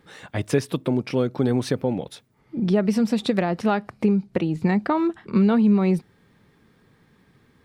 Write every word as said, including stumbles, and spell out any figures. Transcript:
Aj cez to tomu človeku nemusia pomôcť. Ja by som sa ešte vrátila k tým príznakom. Mnohí moji